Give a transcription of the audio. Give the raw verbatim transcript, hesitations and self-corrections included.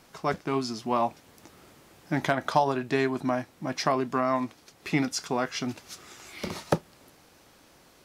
collect those as well. And kind of call it a day with my, my Charlie Brown Peanuts collection.